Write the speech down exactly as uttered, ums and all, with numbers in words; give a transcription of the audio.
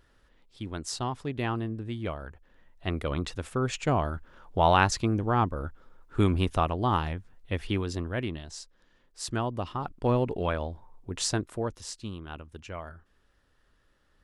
He went softly down into the yard, and going to the first jar, while asking the robber, whom he thought alive, if he was in readiness, smelled the hot boiled oil, which sent forth a steam out of the jar.